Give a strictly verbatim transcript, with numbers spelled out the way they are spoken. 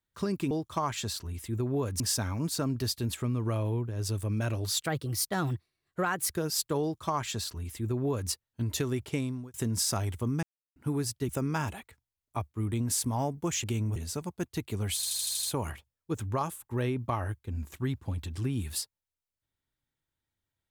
clinking cautiously through the woods. Sound some distance from the road, as of a metal striking stone. Hradzka stole cautiously through the woods until he came within sight of a man who was thematic, uprooting small bushes of a particular sort, with rough gray bark and three-pointed leaves.